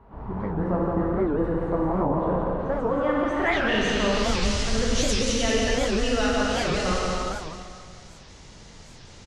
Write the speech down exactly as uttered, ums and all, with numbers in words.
Zadzwoniłam po straż miejską, żeby się zwiedzili, ale to nie mówiła,